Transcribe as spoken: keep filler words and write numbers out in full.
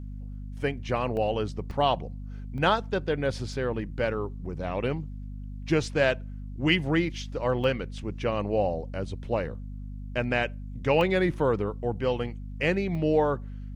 think John Wall is the problem. Not that they're necessarily better without him, just that we've reached our limits with John Wall as a player, and that going any further or building any more